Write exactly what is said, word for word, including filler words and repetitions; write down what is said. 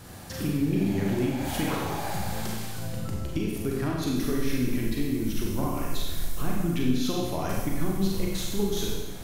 immediately fickle. If the concentration continues to rise, hydrogen sulfide becomes explosive